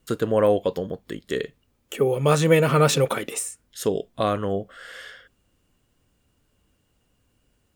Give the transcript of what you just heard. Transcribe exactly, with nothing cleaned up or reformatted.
せてもらおうかと思っていて。今日は真面目な話の回です。そう。あの、